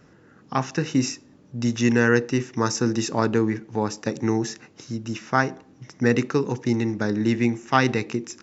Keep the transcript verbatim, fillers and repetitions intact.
After his degenerative muscle disorder with was diagnosed he defied medical opinion by living five decades